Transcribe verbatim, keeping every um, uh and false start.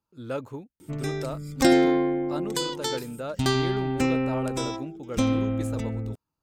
ಲಘು, ಧೃತ ಮತ್ತು ಅನುಧೃತಗಳಿಂದ ಏಳು ಮೂಲ ತಾಳಗಳ ಗುಂಪುಗಳನ್ನು ರೂಪಿಸಬಹುದು.